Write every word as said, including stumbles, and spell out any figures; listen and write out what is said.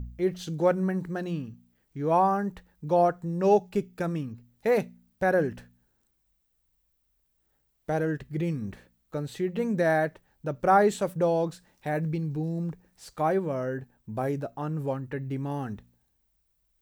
It's government money. You aren't got no kick coming. Hey, Perrault. Perrault grinned, considering that the price of dogs had been boomed skyward by the unwanted demand.